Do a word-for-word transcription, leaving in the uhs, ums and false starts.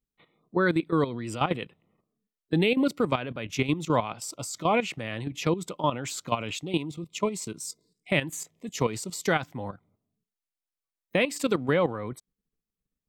where the Earl resided. The name was provided by James Ross, a Scottish man who chose to honour Scottish names with choices, hence the choice of Strathmore. Thanks to the railroads,